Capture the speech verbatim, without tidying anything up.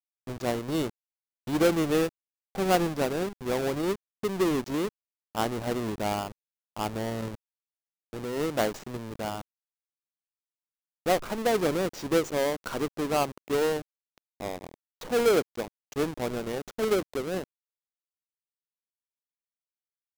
자이니 이런 일을 행하는 자는 영원히 힘들지 아니하리이다. 아멘. 오늘 말씀입니다. 약 한 달 전에 집에서 가족들과 함께 어, 철로역정, 존 버년의 철로역정을